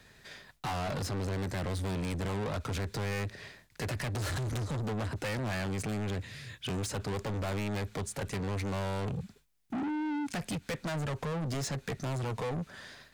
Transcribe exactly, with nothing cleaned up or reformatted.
A samozrejme ten rozvoj lídrov, akože to je, to je taká dlhodobá téma. Ja myslím, že, že už sa tu o tom bavíme v podstate možno mm, takých pätnásť rokov, desať pätnásť rokov.